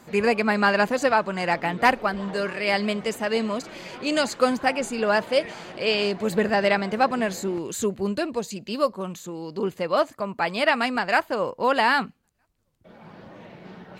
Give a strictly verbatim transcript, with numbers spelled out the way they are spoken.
A partir de que May Madrazo se va a poner a cantar cuando realmente sabemos y nos consta que si lo hace, eh, pues verdaderamente va a poner su, su punto en positivo con su dulce voz. Compañera May Madrazo, hola.